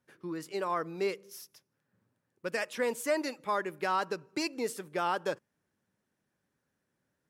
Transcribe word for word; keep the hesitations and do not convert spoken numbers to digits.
who is in our midst. But that transcendent part of God, the bigness of God, the